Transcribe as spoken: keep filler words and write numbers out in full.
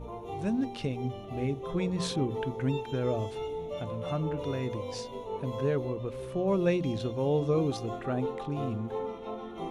Then the king made Queen Iseult to drink thereof, and an hundred ladies, and there were but four ladies of all those that drank clean.